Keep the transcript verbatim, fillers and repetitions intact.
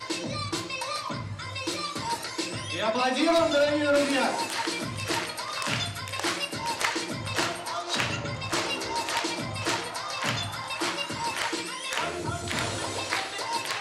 E aplaudiram, dai, Romia.